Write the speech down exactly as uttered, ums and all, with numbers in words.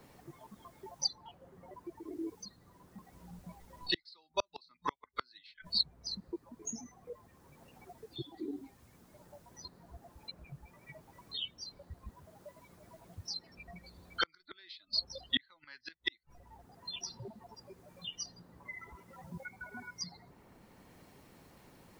Fix all bubbles in proper positions. Congratulations, you have made the peak.